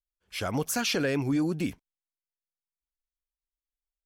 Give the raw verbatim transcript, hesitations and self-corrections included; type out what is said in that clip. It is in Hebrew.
שהמוצא שלהם הוא יהודי.